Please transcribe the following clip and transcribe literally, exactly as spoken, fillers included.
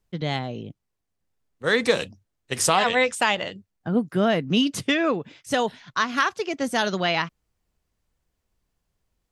today. Very good. Excited. Yeah, we're excited. Oh, good. Me too. So I have to get this out of the way. I